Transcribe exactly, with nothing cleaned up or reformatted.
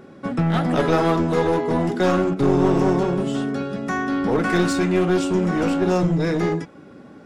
aclamándolo con cantos, porque el Señor es un Dios grande